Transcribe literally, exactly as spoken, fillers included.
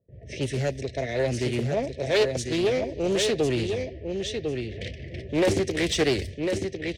كيف هاد القرعه دايرينها غير اصليه وماشي دوريه وماشي دوريه الناس اللي تبغي تشريه الناس اللي تبغي